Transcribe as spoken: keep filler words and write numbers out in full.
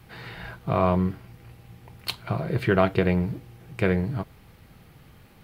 um, uh, if you're not getting getting